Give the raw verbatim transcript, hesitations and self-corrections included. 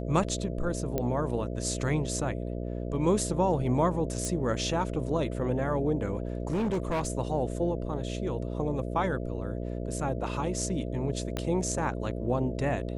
Much did Percival marvel at this strange sight, but most of all he marveled to see where a shaft of light from a narrow window gleamed across the hall full upon a shield hung on the fire pillar beside the high seat in which the king sat like one dead.